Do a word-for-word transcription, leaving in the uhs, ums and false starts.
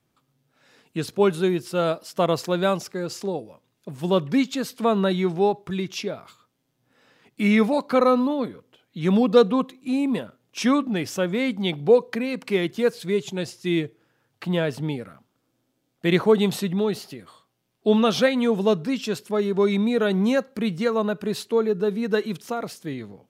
используется старославянское слово «владычество на его плечах». И его коронуют, ему дадут имя «Чудный советник, Бог крепкий, Отец вечности, Князь мира». Переходим в седьмой стих. «Умножению владычества его и мира нет предела на престоле Давида и в царстве его,